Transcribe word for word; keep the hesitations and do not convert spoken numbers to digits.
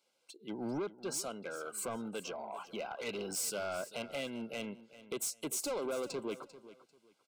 ripped asunder from the jaw. Yeah, it is, uh, and, and, and it's, it's still a relatively